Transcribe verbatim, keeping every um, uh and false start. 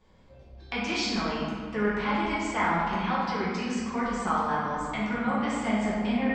Additionally, the repetitive sound can help to reduce cortisol levels and promote a sense of inner